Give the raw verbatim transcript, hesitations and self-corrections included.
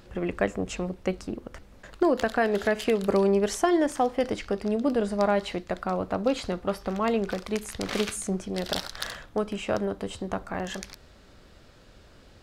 привлекательны, чем вот такие вот. Ну, вот такая микрофибра универсальная салфеточка. Это не буду разворачивать, такая вот обычная, просто маленькая, тридцать на тридцать сантиметров. Вот еще одна точно такая же.